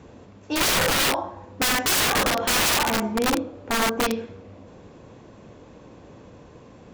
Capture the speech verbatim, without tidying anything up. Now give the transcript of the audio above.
Even though the start of the power has been positive.